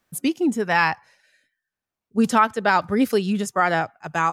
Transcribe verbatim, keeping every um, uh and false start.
Speaking to that, we talked about briefly, you just brought up about